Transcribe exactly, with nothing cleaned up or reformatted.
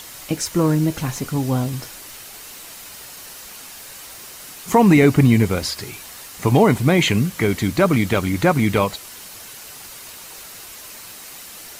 exploring the classical world. From the Open University. For more information, go to w w w dot